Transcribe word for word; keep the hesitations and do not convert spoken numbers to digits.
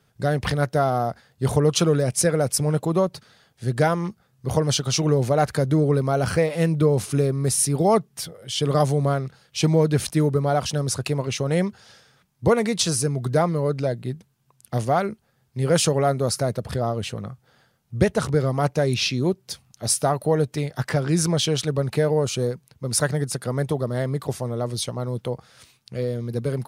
גם מבחינת היכולות שלו לייצר לעצמו נקודות, וגם בכל מה שקשור להובלת כדור, למהלכי אנדוף, למסירות של רב אומן, שמאוד הפתיעו במהלך שני המשחקים הראשונים. בוא נגיד שזה מוקדם מאוד להגיד, אבל נראה שאורלנדו עשתה את הבחירה הראשונה. בטח ברמת האישיות, הסטאר קואליטי, הקריזמה שיש לבנקרו, שבמשחק נגד סקרמנטו גם היה עם מיקרופון עליו, אז שמענו אותו מדבר עם